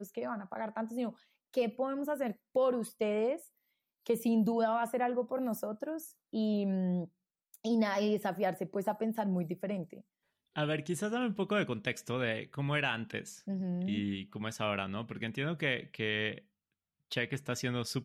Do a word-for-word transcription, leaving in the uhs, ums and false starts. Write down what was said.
pues que van a pagar tanto, sino qué podemos hacer por ustedes, que sin duda va a ser algo por nosotros, y, y nada, y desafiarse pues a pensar muy diferente. A ver, quizás dame un poco de contexto de cómo era antes uh-huh. y cómo es ahora, ¿no? Porque entiendo que, que Check está siendo súper